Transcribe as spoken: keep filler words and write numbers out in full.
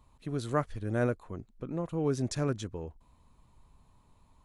He was rapid and eloquent, but not always intelligible.